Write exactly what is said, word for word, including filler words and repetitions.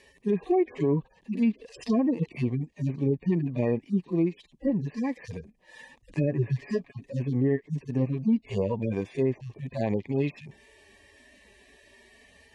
It is quite true that each splendid achievement has been attended by an equally stupendous accident, but that is accepted as a mere incidental detail by the faithful Teutonic nation.